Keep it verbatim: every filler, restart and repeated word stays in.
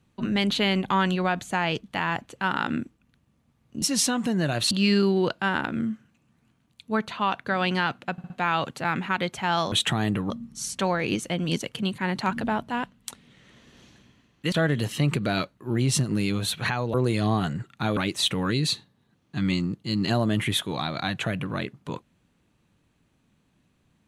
mention on your website that um, this is something that I've you um, were taught growing up about um, how to tell I was trying to stories and music. Can you kind of talk about that? I started to think about recently was how early on I would write stories. I mean, in elementary school, I, I tried to write books.